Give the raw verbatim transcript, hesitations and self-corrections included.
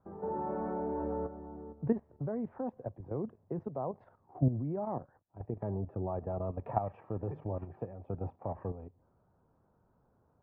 This very first episode is about who we are. I think I need to lie down on the couch for this one to answer this properly.